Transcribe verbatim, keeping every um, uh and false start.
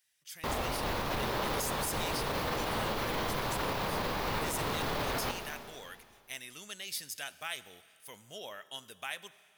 Translation in association with Oakland Bible Translators. Visit N O T dot org and illuminations dot bible for more on the Bible